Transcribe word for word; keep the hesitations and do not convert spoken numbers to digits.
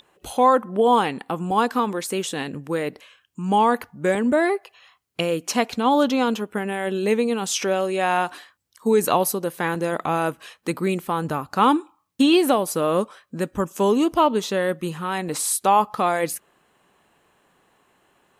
part one of my conversation with Mark Bernberg, a technology entrepreneur living in Australia, who is also the founder of the green fund dot com. He is also the portfolio publisher behind the Stock Cards.